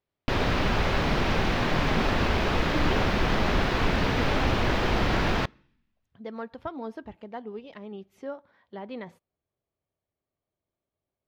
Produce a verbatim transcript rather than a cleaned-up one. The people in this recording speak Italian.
Ed è molto famoso perché da lui ha inizio la dinastia